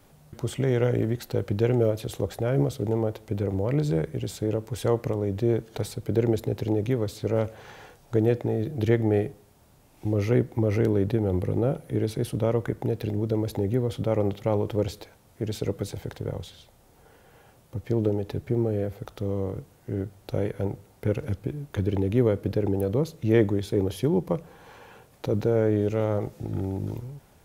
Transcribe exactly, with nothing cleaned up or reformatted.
Pūslė yra, įvyksta epidermio atsisluoksniavimas, vadinama epidermolizė, ir jis yra pusiau pralaidi, tas epidermis net ir negyvas, yra ganėtinai drėgmiai mažai, mažai laidi membrana ir jisai sudaro, kaip net ir būdamas negyvas, sudaro natūralų tvarstį ir jis yra pats efektyviausias. Papildomi tepimai efekto tai, per, kad ir negyvą epidermį neduos, jeigu jisai nusilupa, tada yra mm,